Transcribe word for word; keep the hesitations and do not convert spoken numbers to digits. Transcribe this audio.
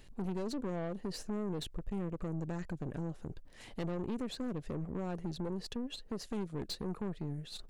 When he goes abroad, his throne is prepared upon the back of an elephant, and on either side of him ride his ministers, his favorites, and courtiers.